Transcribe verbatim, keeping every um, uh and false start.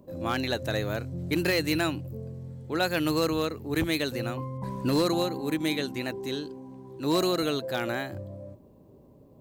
மாநில தலைவர். இன்றைய தினம் உலக நுகர்வோர் உரிமைகள் தினம். நுகர்வோர் உரிமைகள் தினத்தில் நுகர்வோர்களுக்கான